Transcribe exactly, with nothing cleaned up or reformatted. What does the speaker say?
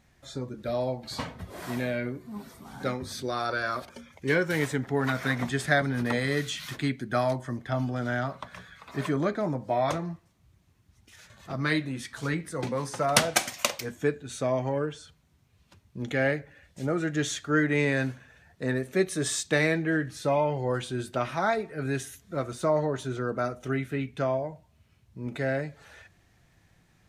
so the dogs, you know, don't slide. don't slide out. The other thing that's important, I think, is just having an edge to keep the dog from tumbling out. If you look on the bottom, I made these cleats on both sides that fit the sawhorse, okay? And those are just screwed in, and it fits the standard sawhorses. The height of this of the sawhorses are about three feet tall, okay?